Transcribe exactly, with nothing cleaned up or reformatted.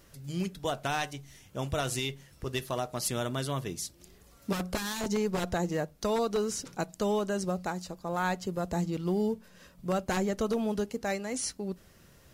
Muito boa tarde, é um prazer poder falar com a senhora mais uma vez. Boa tarde, boa tarde a todos, a todas, boa tarde Chocolate, boa tarde Lu, boa tarde a todo mundo que está aí na escuta.